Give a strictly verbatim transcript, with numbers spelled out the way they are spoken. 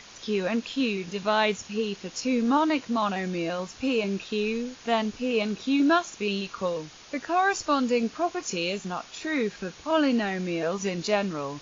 Q and Q divides P for two monic monomials P and Q, then P and Q must be equal. The corresponding property is not true for polynomials in general.